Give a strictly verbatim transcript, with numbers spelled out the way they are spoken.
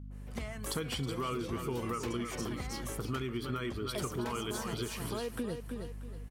Tensions rose before the revolution, as many of his neighbours took loyalist positions.